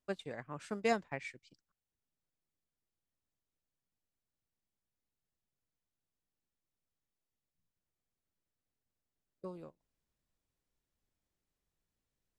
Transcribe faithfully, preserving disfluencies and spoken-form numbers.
过去，然后顺便拍视频。都有。